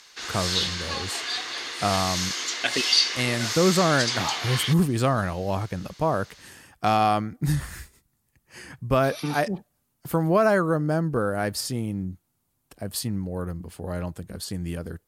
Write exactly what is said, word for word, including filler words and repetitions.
covering those. Um, I think, and those aren't, no, those movies aren't a walk in the park. Um, but I, from what I remember, I've seen, I've seen Mortem before. I don't think I've seen the other